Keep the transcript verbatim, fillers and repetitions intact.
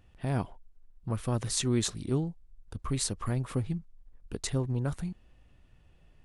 How? My father seriously ill? The priests are praying for him, but tell me nothing?